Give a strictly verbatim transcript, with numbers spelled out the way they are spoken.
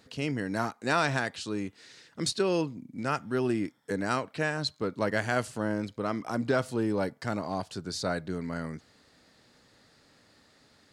came here. Now, now I actually, I'm still not really an outcast, but like I have friends, but I'm I'm definitely like kind of off to the side doing my own.